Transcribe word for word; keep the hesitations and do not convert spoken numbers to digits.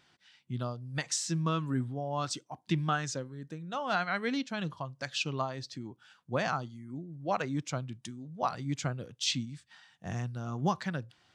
you know, maximum rewards, you optimize everything. No, I'm, I'm really trying to contextualize to where are you, what are you trying to do, what are you trying to achieve, and uh, what kind of